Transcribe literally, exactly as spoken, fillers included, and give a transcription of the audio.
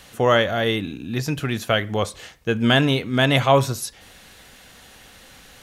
Before I, I listened to this fact was that many many houses